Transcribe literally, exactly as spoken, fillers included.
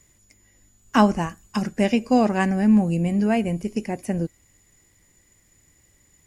Hau da, aurpegiko organoen mugimendua identifikatzen dute.